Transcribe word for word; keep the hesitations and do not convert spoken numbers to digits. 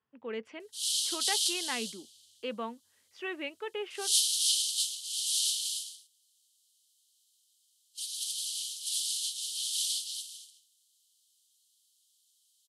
করেছেন ছোটা কে নাইডু এবং শ্রী ভেঙ্কটেশ্বর